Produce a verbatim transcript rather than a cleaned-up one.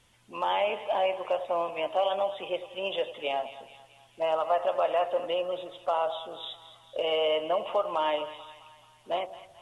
Mas a educação ambiental ela não se restringe às crianças, né? Ela vai trabalhar também nos espaços é, não formais, né?